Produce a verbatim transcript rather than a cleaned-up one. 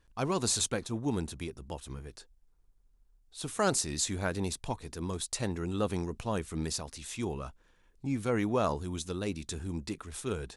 I rather suspect a woman to be at the bottom of it. Sir Francis, who had in his pocket a most tender and loving reply from Miss Altifiorla, knew very well who was the lady to whom Dick referred.